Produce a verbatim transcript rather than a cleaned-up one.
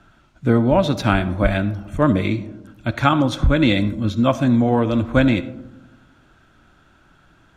There was a time when, for me, a camel's whinnying was nothing more than whinny.